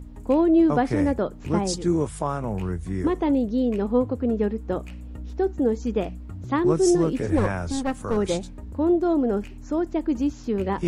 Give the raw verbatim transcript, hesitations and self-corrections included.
購入場所など伝える。マタニ議員の報告によると、一つの市でさんぶんのいちの中学校でコンドームの装着実習が